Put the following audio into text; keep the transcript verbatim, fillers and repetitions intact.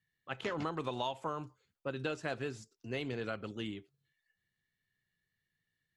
I can't remember the law firm, but it does have his name in it, I believe.